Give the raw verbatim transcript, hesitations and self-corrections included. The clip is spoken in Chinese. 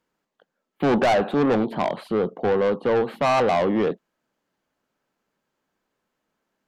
覆盖猪笼草是婆罗洲沙劳越